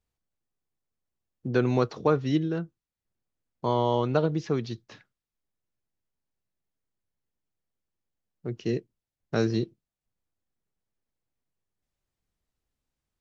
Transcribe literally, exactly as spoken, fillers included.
Donne-moi trois villes en Arabie Saoudite. Ok, vas-y.